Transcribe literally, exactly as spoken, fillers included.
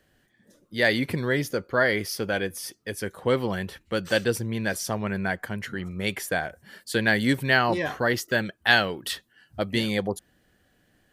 Yeah, you can raise the price so that it's it's equivalent, but that doesn't mean that someone in that country makes that. So now you've now yeah. priced them out of being yeah. able to